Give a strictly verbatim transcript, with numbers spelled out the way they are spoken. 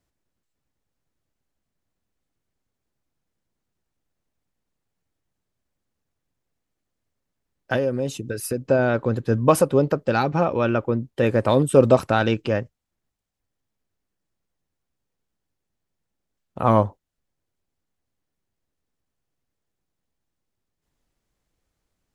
ايوه ماشي، بس انت كنت بتتبسط وانت بتلعبها ولا كنت كانت عنصر ضغط عليك يعني؟ اه.